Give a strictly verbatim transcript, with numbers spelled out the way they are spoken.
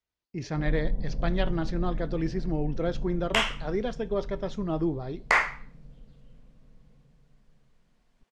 Izan ere, Espainiar nazional-katolizismo ultraeskuindarrak adierazteko askatasuna du bai.